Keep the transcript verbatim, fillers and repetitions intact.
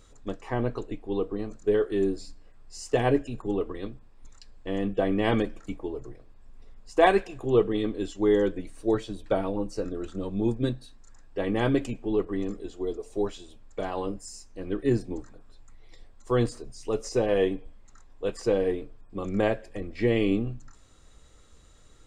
mechanical equilibrium, there is static equilibrium and dynamic equilibrium. Static equilibrium is where the forces balance and there is no movement. Dynamic equilibrium is where the forces balance and there is movement. For instance, let's say, let's say Mehmet and Jane